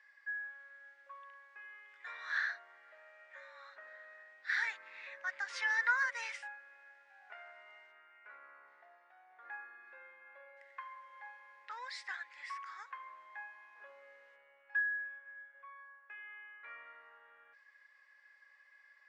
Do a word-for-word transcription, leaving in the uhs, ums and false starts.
私はノアです。どうしたんですか？